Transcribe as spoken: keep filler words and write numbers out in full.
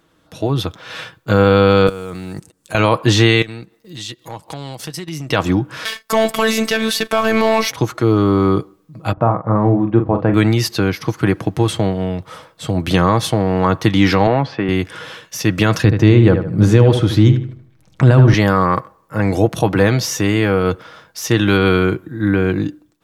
Prose. Euh, alors, j'ai, j'ai, quand on faisait des interviews, quand on prend les interviews séparément, je trouve que, à part un ou deux protagonistes, je trouve que les propos sont, sont bien, sont intelligents, c'est, c'est bien traité, il y a zéro souci. Là où j'ai un, un gros problème, c'est, euh, c'est le, le,